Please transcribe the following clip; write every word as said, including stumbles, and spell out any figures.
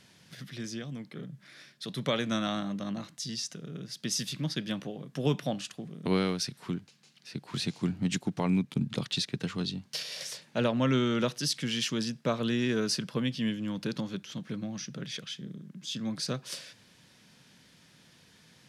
Ça fait plaisir. Donc, euh, surtout parler d'un, d'un artiste euh, spécifiquement, c'est bien pour, pour reprendre, je trouve. Ouais, ouais, c'est cool. C'est cool, c'est cool. Mais du coup, parle-nous de l'artiste que tu as choisi. Alors moi, le, l'artiste que j'ai choisi de parler, euh, c'est le premier qui m'est venu en tête, en fait, tout simplement. Je ne suis pas allé chercher euh, si loin que ça.